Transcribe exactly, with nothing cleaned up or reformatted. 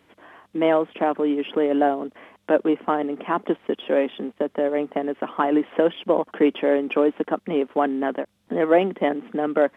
Males travel usually alone, but we find in captive situations that the orangutan is a highly sociable creature, enjoys the company of one another. The orangutans number